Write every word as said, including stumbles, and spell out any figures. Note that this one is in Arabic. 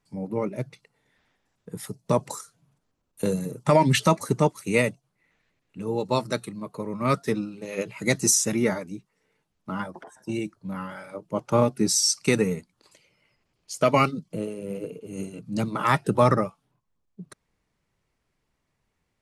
موضوع الأكل في الطبخ. آه، طبعا مش طبخ طبخ يعني، اللي هو بافضك المكرونات ال- الحاجات السريعة دي، مع بفتيك مع بطاطس كده يعني. بس طبعا آه، آه، لما قعدت بره